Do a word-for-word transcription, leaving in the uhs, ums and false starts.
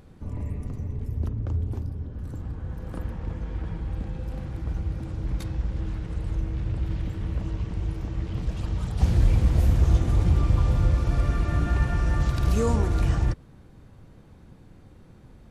Jormungandr.